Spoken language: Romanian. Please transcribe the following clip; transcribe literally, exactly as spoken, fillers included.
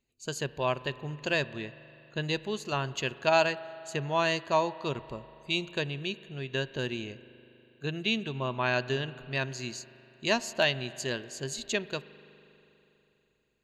să se poarte cum trebuie. Când e pus la încercare, se moaie ca o cârpă, fiindcă nimic nu-i dă tărie. Gândindu-mă mai adânc, mi-am zis, ia stai nițel, să zicem că